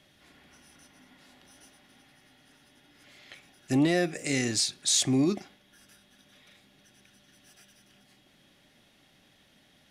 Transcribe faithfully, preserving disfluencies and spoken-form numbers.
The nib is smooth.